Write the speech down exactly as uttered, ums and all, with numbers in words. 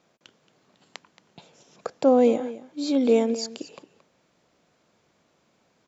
кто я зеленский